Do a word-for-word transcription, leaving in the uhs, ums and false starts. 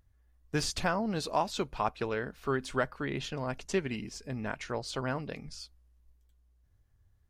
This town is also popular for its recreational activities and natural surroundings.